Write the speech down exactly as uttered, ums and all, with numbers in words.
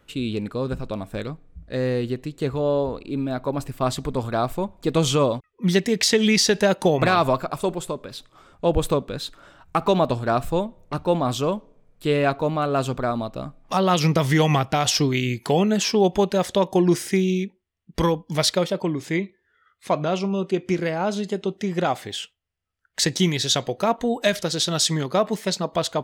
γενικό, δεν θα το αναφέρω. Ε, γιατί και εγώ είμαι ακόμα στη φάση που το γράφω και το ζω. Γιατί εξελίσσεται ακόμα. Μπράβο, αυτό όπως το πες. Όπως το πες. Ακόμα το γράφω, ακόμα ζω και ακόμα αλλάζω πράγματα. Αλλάζουν τα βιώματά σου, οι εικόνες σου, οπότε αυτό ακολουθεί, προ... βασικά όχι ακολουθεί, φαντάζομαι ότι επηρεάζει και το τι γράφεις. Ξεκίνησες από κάπου, έφτασες σε ένα σημείο κάπου, θες να πας κάπου